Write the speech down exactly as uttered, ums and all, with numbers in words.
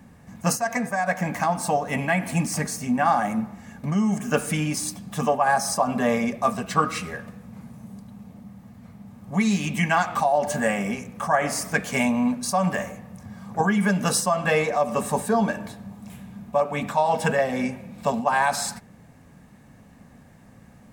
The Second Vatican Council in nineteen sixty-nine moved the feast to the last Sunday of the church year. We do not call today Christ the King Sunday, or even the Sunday of the fulfillment, but we call today the last